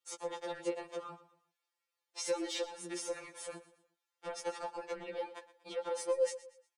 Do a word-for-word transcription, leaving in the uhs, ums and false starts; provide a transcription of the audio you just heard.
Скоро дожди этого. Все началось с бессонницы. Просто в какой-то момент я проснулась